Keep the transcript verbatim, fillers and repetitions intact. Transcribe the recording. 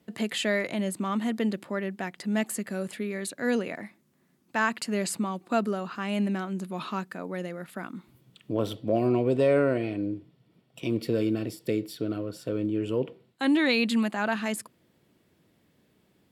the picture, and his mom had been deported back to Mexico three years earlier, back to their small pueblo high in the mountains of Oaxaca, where they were from. Was born over there and came to the United States when I was seven years old. Underage and without a high school